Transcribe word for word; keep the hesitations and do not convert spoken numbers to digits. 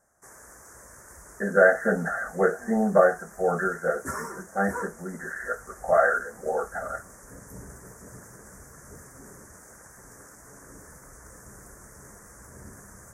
His action was seen by supporters as the decisive leadership required in wartime.